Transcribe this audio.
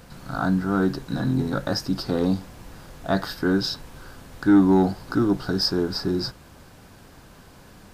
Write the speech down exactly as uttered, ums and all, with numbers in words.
Android, and then you go S D K, extras, Google, Google Play services,